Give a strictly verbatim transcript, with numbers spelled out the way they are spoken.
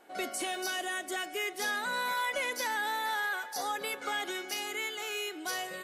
पिछे मरा जग जान दा ओनी पर मेरे लिए मर